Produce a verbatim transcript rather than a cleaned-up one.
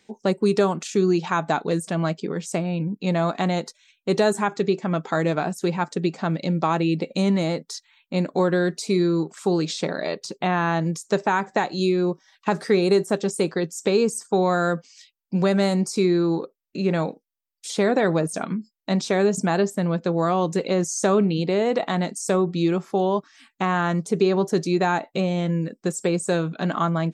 Like we don't truly have that wisdom, like you were saying, you know, and it, it does have to become a part of us. We have to become embodied in it in order to fully share it. And the fact that you have created such a sacred space for women to, you know, share their wisdom and share this medicine with the world is so needed. And it's so beautiful. And to be able to do that in the space of an online